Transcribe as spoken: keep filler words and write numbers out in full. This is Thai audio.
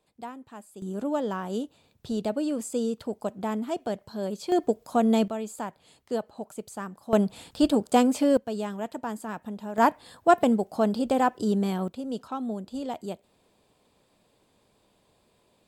ด้านภาษีรั่วไหล พี ดับเบิลยู ซี ถูกกดดันให้เปิดเผยชื่อบุคคลในบริษัทเกือบหกสิบสามคนที่ถูกแจ้งชื่อไปยังรัฐบาลสหพันธรัฐว่าเป็นบุคคลที่ได้รับอีเมลที่มีข้อมูลที่ละเอียด